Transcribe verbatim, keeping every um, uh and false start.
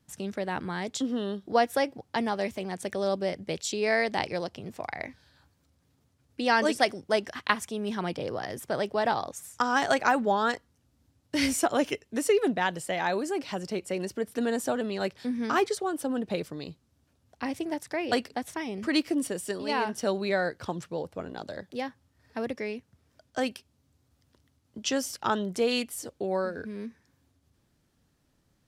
asking for that much. Mm-hmm. What's like another thing that's like a little bit bitchier that you're looking for? Beyond like, just like like asking me how my day was, but like what else? I like I want so like this is even bad to say. I always like hesitate saying this, but it's the Minnesota me. Like mm-hmm. I just want someone to pay for me. I think that's great. Like that's fine. Pretty consistently yeah. until we are comfortable with one another. Yeah, I would agree. Like just on dates or mm-hmm.